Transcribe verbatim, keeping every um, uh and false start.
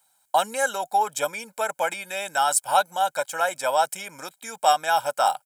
અન્ય લોકો જમીન પર પડીને નાસભાગમાં કચડાઈ જવાથી મૃત્યુ પામ્યા હતા.